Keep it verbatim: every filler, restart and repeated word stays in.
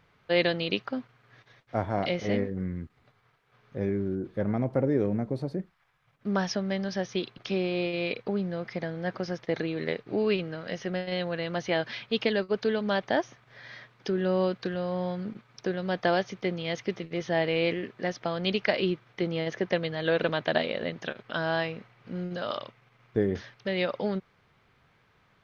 Poder onírico, Ajá, ese. em, el hermano perdido, una cosa así. Más o menos así, que, uy, no, que eran una cosa terrible. Uy, no, ese me demoré demasiado. Y que luego tú lo matas, tú lo, tú lo, tú lo matabas y tenías que utilizar el, la espada onírica y tenías que terminarlo de rematar ahí adentro. Ay, no, Sí, me dio un